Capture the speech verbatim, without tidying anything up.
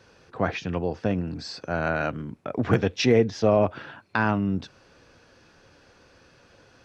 questionable things um, with a chainsaw and